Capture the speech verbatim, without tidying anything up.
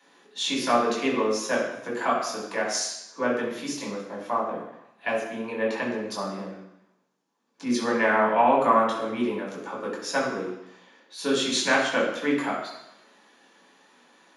She saw the tables set with the cups of guests who had been feasting with my father, as being in attendance on him. These were now all gone to a meeting of the public assembly, so she snatched up three cups,